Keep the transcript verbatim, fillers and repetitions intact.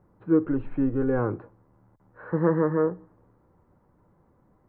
wirklich viel gelernt.